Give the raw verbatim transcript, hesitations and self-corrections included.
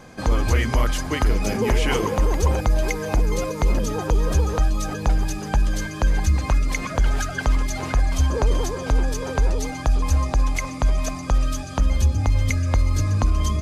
But way much quicker than you should.